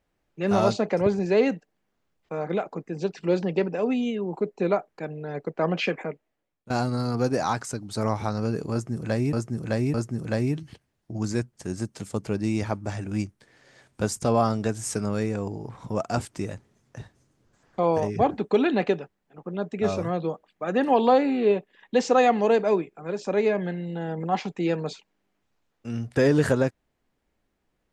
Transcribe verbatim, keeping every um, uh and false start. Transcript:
لان انا اه. اصلا كان وزني زايد. فلا كنت نزلت في الوزن جامد قوي، وكنت لا كان كنت عملت شيب حلو. لا انا بادئ عكسك بصراحة، انا بادئ وزني قليل وزني قليل وزني قليل، وزدت زدت الفترة دي حبة حلوين، بس طبعا جت الثانوية ووقفت يعني. اه ايوه. برضه كلنا كده يعني، كنا بتيجي اه. السنوات وقف بعدين والله. لسه راجع من قريب قوي، انا لسه راجع من من عشرة ايام مثلا. انت ايه اللي خلاك